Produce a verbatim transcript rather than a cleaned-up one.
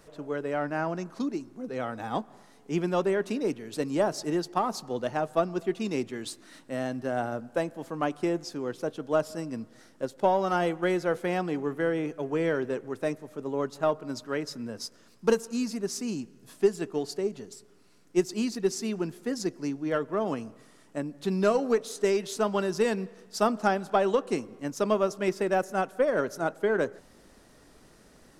to where they are now and including where they are now, even though they are teenagers. And yes, it is possible to have fun with your teenagers. And uh, I'm thankful for my kids who are such a blessing. And as Paul and I raise our family, we're very aware that we're thankful for the Lord's help and His grace in this. But it's easy to see physical stages. It's easy to see when physically we are growing. And to know which stage someone is in sometimes by looking. And some of us may say that's not fair. It's not fair to